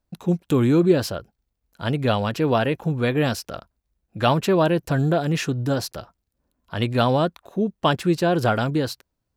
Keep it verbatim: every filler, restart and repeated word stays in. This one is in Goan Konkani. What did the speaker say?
खूब तळयोबी आसात. आनी गांवाचें वारें खूब वेगळें आसता. गांवचें वारें थंड आनी शुध्द आसता. आनी गांवांत खूब पांचवीचार झाडांबी आसतात.